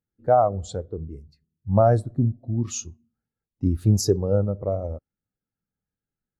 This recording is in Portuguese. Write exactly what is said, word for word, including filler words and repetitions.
um certo ambiente, mais do que um curso de fim de semana para